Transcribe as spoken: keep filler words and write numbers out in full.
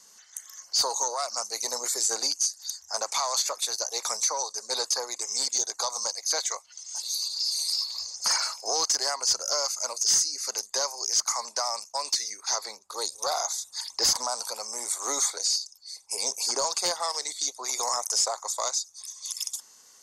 so-called white man, beginning with his elites and the power structures that they control, the military, the media, the government, et cetera. Woe to the animals of the earth and of the sea, for the devil is come down unto you, having great wrath. This man's going to move ruthless. He, he don't care how many people he going to have to sacrifice.